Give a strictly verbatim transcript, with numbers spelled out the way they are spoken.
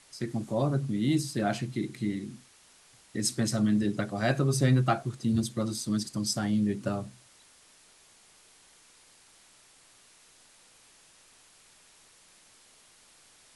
Você concorda com isso? Você acha que, que esse pensamento dele está correto ou você ainda está curtindo as produções que estão saindo e tal?